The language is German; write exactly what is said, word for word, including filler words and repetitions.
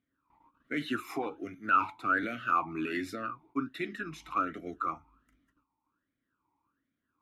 Welche Vor- und Nachteile haben Laser- und Tintenstrahldrucker?